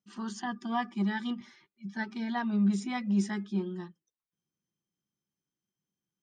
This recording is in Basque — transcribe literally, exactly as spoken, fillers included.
glifosatoak eragin ditzakeela minbiziak gizakiengan.